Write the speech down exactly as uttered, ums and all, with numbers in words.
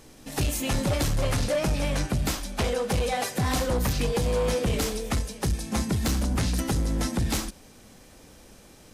Difícil de entender, pero bella hasta los pies.